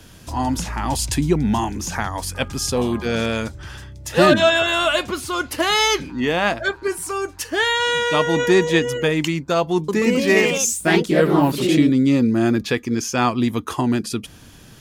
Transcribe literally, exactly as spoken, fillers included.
Mom's House to Your Mom's House, episode uh, ten. Yo, yo, yo, yo, episode ten! Yeah. Episode ten! Double digits, baby, double digits. digits. Thank, Thank you, everyone, for tuning in, man, and checking this out. Leave a comment, subscribe.